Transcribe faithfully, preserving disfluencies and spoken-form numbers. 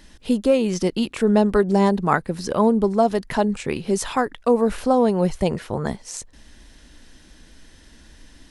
He gazed at each remembered landmark of his own beloved country, his heart overflowing with thankfulness.